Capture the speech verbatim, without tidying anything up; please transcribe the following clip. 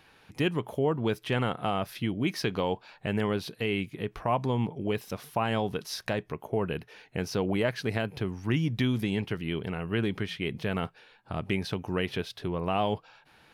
Did record with Jenna a few weeks ago, and there was a, a problem with the file that Skype recorded. And so we actually had to redo the interview, and I really appreciate Jenna uh, being so gracious to allow